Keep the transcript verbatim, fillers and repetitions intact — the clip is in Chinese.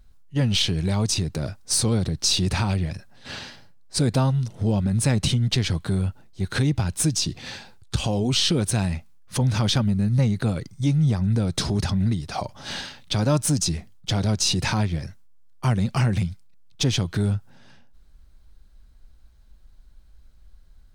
认识了解的所有的其他人。所以当我们在听这首歌，也可以把自己投射在封套上面的那一个阴阳的图腾里头，找到自己，找到其他人。二零二零这首歌